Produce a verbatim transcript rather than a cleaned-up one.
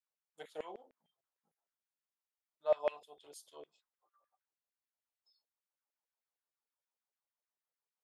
فيكتور هوغو. لا غلط، هو تولستوي.